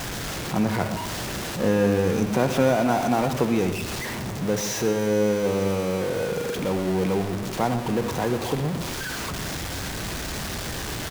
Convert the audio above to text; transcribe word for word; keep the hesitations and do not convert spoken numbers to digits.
عندك حق. آه، انت عارفه انا انا علاج طبيعي، بس آه، لو لو فعلا كليه كنت عايزه ادخلها